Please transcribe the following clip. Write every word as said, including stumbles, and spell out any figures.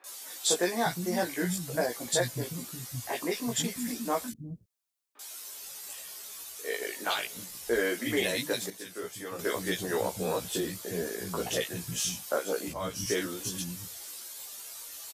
Så den her, det her løft af kontanthjælpen, er den ikke måske fint nok? Øh, nej, øh, vi mener ikke, at der skal tilføres fire hundrede og femogfirs millioner kroner til øh, kontanthjælpen, altså i højere social ydelse.